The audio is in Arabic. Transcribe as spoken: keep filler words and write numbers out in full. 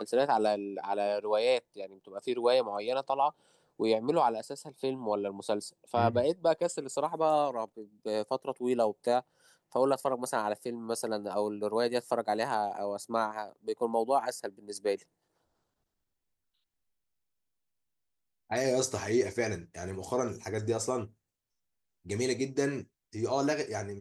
مسلسلات على ال... على روايات، يعني بتبقى في روايه معينه طالعه ويعملوا على اساسها الفيلم ولا المسلسل. فبقيت بقى كسل الصراحه بقى اقرا بفتره طويله وبتاع، فاقول اتفرج مثلا على فيلم مثلا او الروايه دي اتفرج عليها او اسمعها، بيكون الموضوع اسهل بالنسبه لي. ايوه يا اسطى، حقيقه فعلا. يعني مؤخرا الحاجات دي اصلا جميله جدا. هي اه لغ... يعني